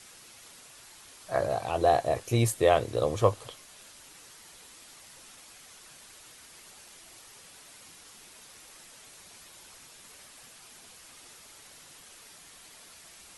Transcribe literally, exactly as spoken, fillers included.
على اتليست يعني، ده لو مش اكتر.